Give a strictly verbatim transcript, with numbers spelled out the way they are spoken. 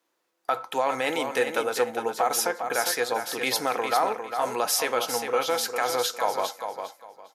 Actualment intenta desenvolupar-se gràcies al turisme rural amb les seves nombroses cases cova.